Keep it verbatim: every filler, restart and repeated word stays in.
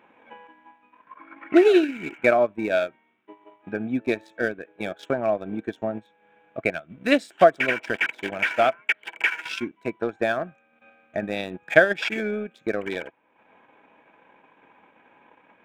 Whee! Get all of the uh, the mucus, or the, you know, swing on all the mucus ones. Okay, now this part's a little tricky, so you want to stop, shoot, take those down, and then parachute to get over the other.